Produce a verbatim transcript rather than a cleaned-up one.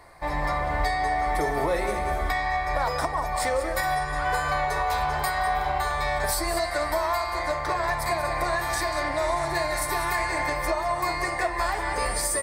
to wait. Now come on, children. I see that the rock of the cloud's got a punch in the nose and it's starting to flow. I think I might be sick.